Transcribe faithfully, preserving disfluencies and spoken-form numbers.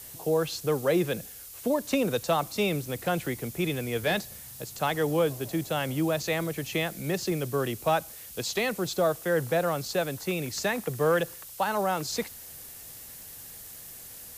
Of course, the Raven. fourteen of the top teams in the country competing in the event. That's Tiger Woods, the two-time U S amateur champ, missing the birdie putt. The Stanford star fared better on seventeen. He sank the bird. Final round six.